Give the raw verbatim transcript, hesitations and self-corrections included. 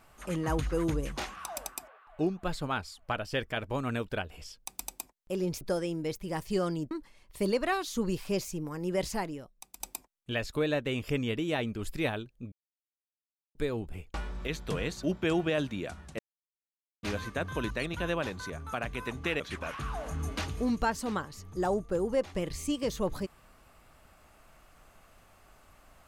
en la U P V. Un paso más para ser carbono neutrales. El Instituto de Investigación I T M celebra su vigésimo aniversario. La Escuela de Ingeniería Industrial U P V. Esto es U P V al día, Universidad Politécnica de Valencia, para que te enteres. Un paso más, la U P V persigue su objetivo.